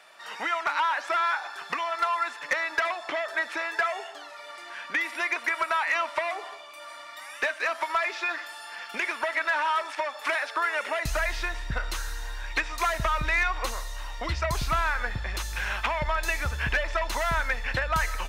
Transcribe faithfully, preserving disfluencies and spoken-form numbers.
We on the outside, blowing orange, Indo, perp Nintendo. These niggas giving out info. That's information. Niggas breaking their houses for flat screen and PlayStations. This is life I live. We so slimy. All my niggas, they so grimy. They like